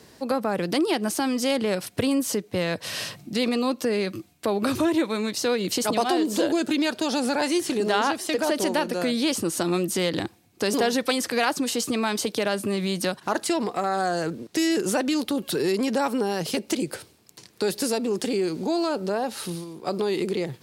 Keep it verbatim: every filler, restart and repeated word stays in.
Уговариваю. Да нет, на самом деле, в принципе, две минуты поуговариваем, и все, и все а снимаются. А потом другой пример тоже заразительный, да, но уже все готовы. Кстати, да, да, так и есть на самом деле. То есть ну, даже по несколько раз мы еще снимаем всякие разные видео. Артем, а ты забил тут недавно хет-трик. То есть ты забил три гола, да, в одной игре.